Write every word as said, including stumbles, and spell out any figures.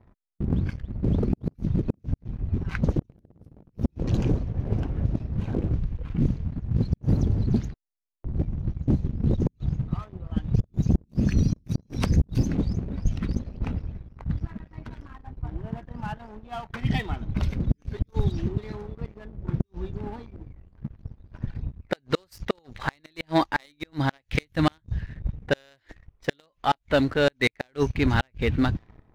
तुमको देखाड़ू कि मारा खेत में